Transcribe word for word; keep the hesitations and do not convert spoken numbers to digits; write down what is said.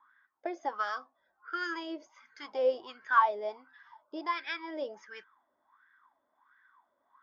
Percival, who lives today in Thailand, denied any links with